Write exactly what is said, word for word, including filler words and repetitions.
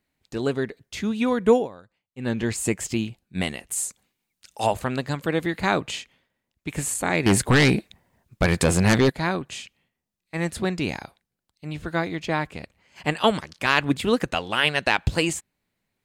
delivered to your door in under sixty minutes. All from the comfort of your couch. Because society is great, but it doesn't have your couch. And it's windy out. And you forgot your jacket. And oh my God, would you look at the line at that place?